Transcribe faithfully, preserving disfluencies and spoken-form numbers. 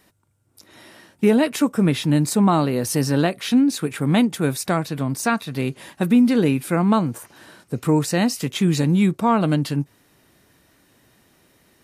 The Electoral Commission in Somalia says elections, which were meant to have started on Saturday, have been delayed for a month. The process to choose a new parliament and